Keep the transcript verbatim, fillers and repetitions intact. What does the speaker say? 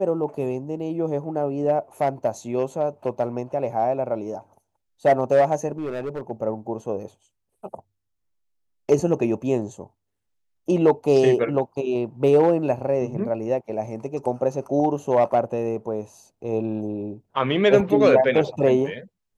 pero lo que venden ellos es una vida fantasiosa, totalmente alejada de la realidad. O sea, no te vas a hacer millonario por comprar un curso de esos. Eso es lo que yo pienso. Y lo Sí, que, pero... lo que veo en las redes, en Ujú. realidad, que la gente que compra ese curso, aparte de, pues, el A mí me da un poco de pena estudiante esa estrella, gente, ¿eh?